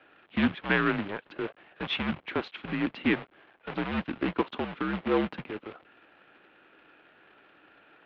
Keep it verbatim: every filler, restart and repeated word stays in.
used Mary to achieve trust for the team, and I knew that they got on very well together.